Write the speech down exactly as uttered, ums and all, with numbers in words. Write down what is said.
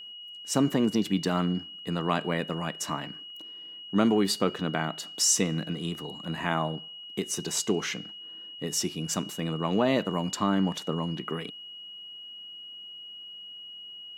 Some things need to be done in the right way at the right time. Remember, we've spoken about sin and evil and how it's a distortion. It's seeking something in the wrong way, at the wrong time, or to the wrong degree.